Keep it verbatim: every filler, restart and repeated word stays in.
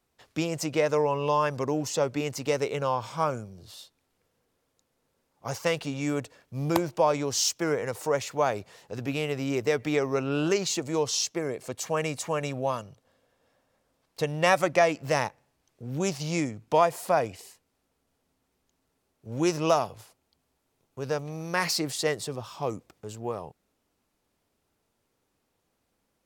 being together online, but also being together in our homes. I thank you, you would move by your Spirit in a fresh way at the beginning of the year. There'd be a release of your Spirit for twenty twenty-one to navigate that with you by faith, with love, with a massive sense of hope as well.